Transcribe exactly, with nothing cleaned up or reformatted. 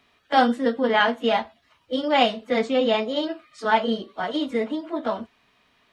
更是不了解。因为这些原因，所以我一直听不懂